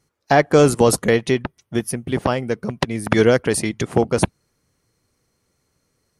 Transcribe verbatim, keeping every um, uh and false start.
Akers was credited with simplifying the company's bureaucracy to focus